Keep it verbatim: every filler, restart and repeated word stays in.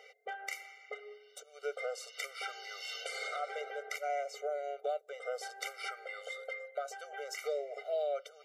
To the Constitution music. I'm in the classroom bumping Constitution music. My students go hard to